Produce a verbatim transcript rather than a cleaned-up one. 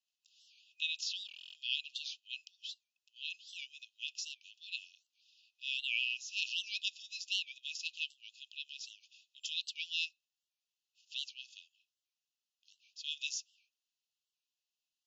And it's sort of mind of just one person, one human that wakes up every day. And you ask, hey, how do I get through this day? By the way, say, I can't work company myself. Go to the toilet, filter my family. So this